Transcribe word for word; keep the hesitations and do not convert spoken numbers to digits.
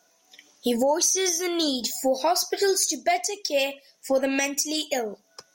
He voices the need for hospitals to better care for the mentally ill.